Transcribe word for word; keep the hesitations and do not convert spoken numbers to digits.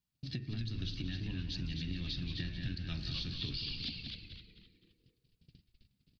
Té plans de destinar-lo a l'ensenyament i a la sanitat, entre d'altres sectors.